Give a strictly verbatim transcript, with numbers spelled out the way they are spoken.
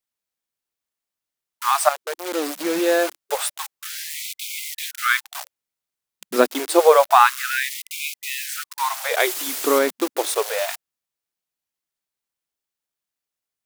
A základní rozdíl je postup projektu. Zatímco vodopád dělají z tvorby í té projektu po sobě,